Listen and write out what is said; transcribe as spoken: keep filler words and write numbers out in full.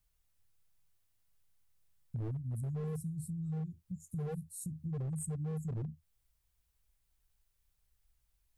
O zaman ben sana şimdi abi üç tane şıklı böyle sorular sorayım.